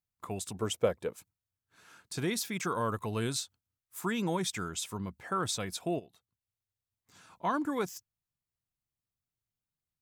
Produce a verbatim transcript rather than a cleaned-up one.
Coastal Perspective. Today's feature article is Freeing Oysters from a Parasite's Hold. Armed with